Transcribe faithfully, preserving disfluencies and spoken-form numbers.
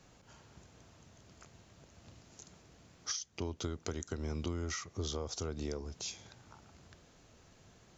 что ты порекомендуешь завтра делать